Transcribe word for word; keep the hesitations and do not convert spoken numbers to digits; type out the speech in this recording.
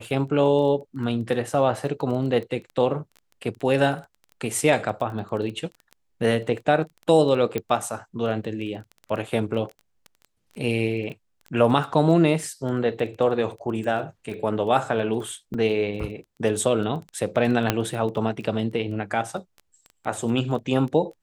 ejemplo, me interesaba hacer como un detector que pueda, que sea capaz, mejor dicho, de detectar todo lo que pasa durante el día. Por ejemplo, eh, lo más común es un detector de oscuridad, que cuando baja la luz de, del sol, ¿no? Se prendan las luces automáticamente en una casa. A su mismo tiempo